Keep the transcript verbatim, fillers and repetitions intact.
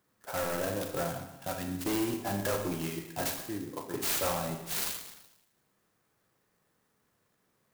parallelogram having B and W as two of its sides.